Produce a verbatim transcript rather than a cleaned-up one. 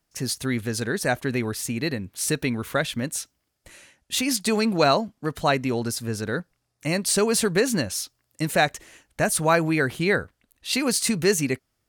his three visitors after they were seated and sipping refreshments. "She's doing well," replied the oldest visitor, "and so is her business. In fact, that's why we are here. She was too busy to